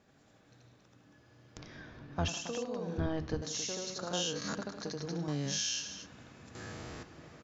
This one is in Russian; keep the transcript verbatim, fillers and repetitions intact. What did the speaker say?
А что на этот счет скажет, как ты думаешь?